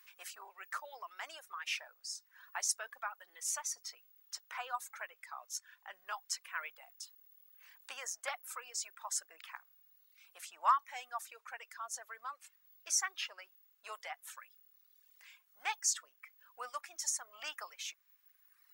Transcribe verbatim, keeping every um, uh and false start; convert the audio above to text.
If you will recall, on many of my shows, I spoke about the necessity to pay off credit cards and not to carry debt. Be as debt-free as you possibly can. If you are paying off your credit cards every month, essentially, you're debt-free. Next week, we'll look into some legal issues.